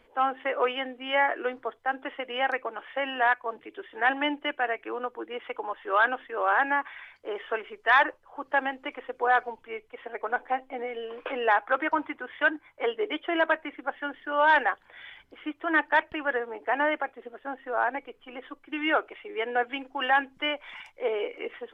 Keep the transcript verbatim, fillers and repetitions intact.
Entonces, hoy en día lo importante sería reconocerla constitucionalmente para que uno pudiese, como ciudadano o ciudadana, eh, solicitar justamente que se pueda cumplir, que se reconozca en, el, en la propia Constitución el derecho de la participación ciudadana. Existe una Carta Iberoamericana de Participación Ciudadana que Chile suscribió, que si bien no es vinculante, eh, se